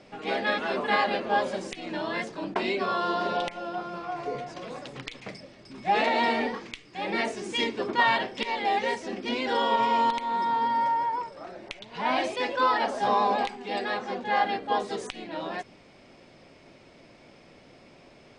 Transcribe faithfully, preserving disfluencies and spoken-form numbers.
Que no encuentra reposo si no es contigo. Ven, te necesito para que le dé sentido a este corazón que no encuentra reposo si no es